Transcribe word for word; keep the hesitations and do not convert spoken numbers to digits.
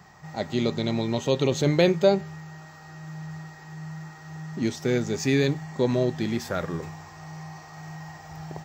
Aquí lo tenemos nosotros en venta y ustedes deciden cómo utilizarlo.